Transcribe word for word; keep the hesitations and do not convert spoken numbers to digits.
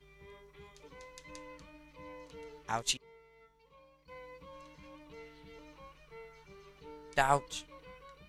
Ouchie. Ouch.